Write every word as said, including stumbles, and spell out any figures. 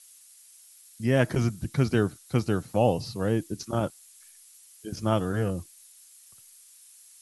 Yeah, because because they're because they're false, right? It's not it's not real.